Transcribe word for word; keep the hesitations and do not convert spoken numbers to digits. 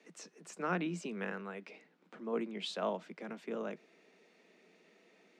it's it's not easy, man. Like promoting yourself, you kind of feel like